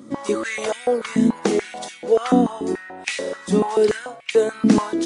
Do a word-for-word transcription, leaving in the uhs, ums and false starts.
你会永远陪着我，做我的更多